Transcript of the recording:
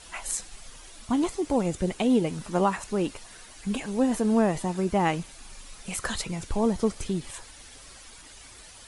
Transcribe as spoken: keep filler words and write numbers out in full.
Yes. My little boy has been ailing for the last week, and gets worse and worse every day. He's cutting his poor little teeth.